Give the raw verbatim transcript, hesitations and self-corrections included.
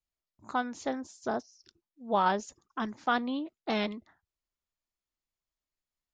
consensus was unfunny and